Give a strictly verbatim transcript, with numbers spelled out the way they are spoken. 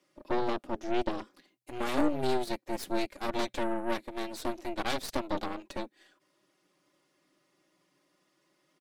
Hola Podrida. In my own music this week, I'd like to recommend something that I've stumbled onto.